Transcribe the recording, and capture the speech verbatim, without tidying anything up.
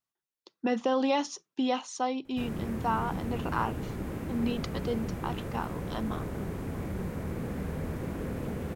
Meddyliais buasai un yn dda yn yr ardd, ond nid ydynt ar gael yma.